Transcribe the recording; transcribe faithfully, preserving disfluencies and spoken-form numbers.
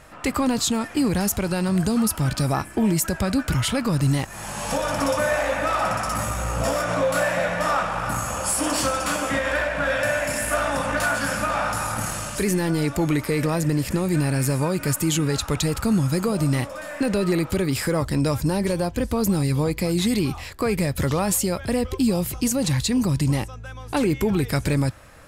te konačno i u rasprodanom Domu sportova u listopadu prošle godine. Priznanja i publika i glazbenih novinara za Vojka stižu već početkom ove godine. Na dodjeli prvih Rock and Off nagrada prepoznao je Vojka i žiri, koji ga je proglasio rap i off izvođačem godine. Ali i publika prema